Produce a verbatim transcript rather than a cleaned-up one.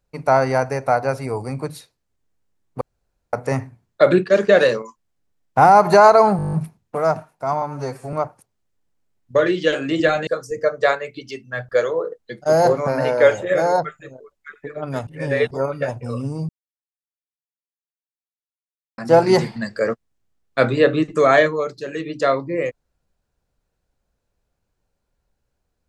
ता, यादें ताजा सी हो गई कुछ बातें। अभी कर क्या रहे हो? हाँ, अब जा रहा हूँ, थोड़ा काम वाम देखूंगा। बड़ी जल्दी जाने, कम से कम जाने की जिद न करो। एक तो फोन वोन नहीं करते और ऊपर से फोन करते हो क्यों तो कह नहीं, रहे हो क्यों हो जाते हो। नहीं। जाने की चलिए। जिद न करो। अभी अभी तो आए हो और चले भी जाओगे।